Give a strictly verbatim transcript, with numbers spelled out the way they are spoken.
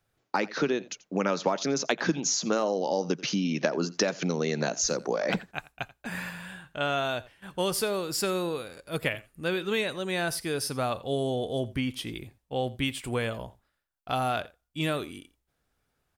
I couldn't, when I was watching this, I couldn't smell all the pee that was definitely in that subway. uh, well, so, so, okay. Let me, let me, let me ask you this about old, old Beachy, old beached whale. Uh, you know,